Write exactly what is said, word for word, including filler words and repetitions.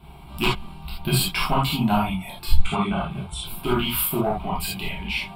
This is twenty-nine hits. twenty-nine hits. thirty-four points of damage.